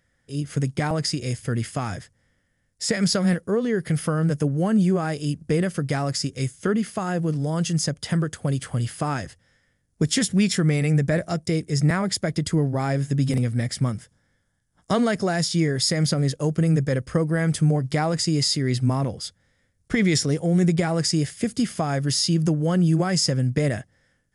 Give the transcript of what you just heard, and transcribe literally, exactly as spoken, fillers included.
eight for the Galaxy A thirty-five. Samsung had earlier confirmed that the One U I eight beta for Galaxy A thirty-five would launch in September twenty twenty-five. With just weeks remaining, the beta update is now expected to arrive at the beginning of next month. Unlike last year, Samsung is opening the beta program to more Galaxy A series models. Previously, only the Galaxy A fifty-five received the One U I seven beta.